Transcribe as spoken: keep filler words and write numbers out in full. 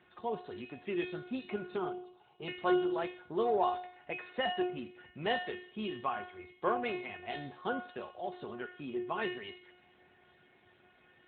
closely, you can see there's some heat concerns in places like Little Rock, excessive heat, Memphis, heat advisories, Birmingham and Huntsville also under heat advisories.